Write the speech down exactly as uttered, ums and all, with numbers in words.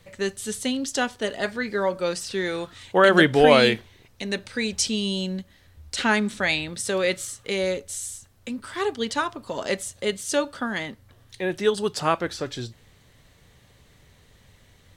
It's the same stuff that every girl goes through. Or every boy. Pre, in the preteen time frame. So it's it's incredibly topical. It's it's so current. And it deals with topics such as